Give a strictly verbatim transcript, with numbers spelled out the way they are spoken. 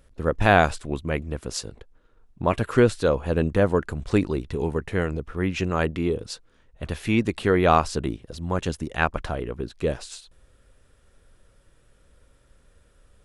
The repast was magnificent. Monte Cristo had endeavored completely to overturn the Parisian ideas and to feed the curiosity as much as the appetite of his guests.